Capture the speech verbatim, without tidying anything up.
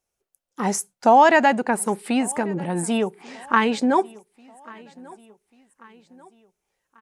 A história da educação física no Brasil, a gente não